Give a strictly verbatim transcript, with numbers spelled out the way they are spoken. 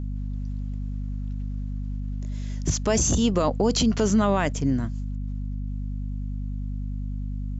спасибо очень познавательно